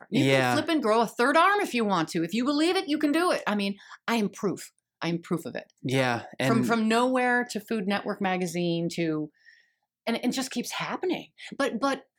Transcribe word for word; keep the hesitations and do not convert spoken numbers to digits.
You yeah. can flip and grow a third arm if you want to. If you believe it, you can do it. I mean, I am proof. I am proof of it. Yeah. And from from nowhere to Food Network magazine to, and it just keeps happening. But but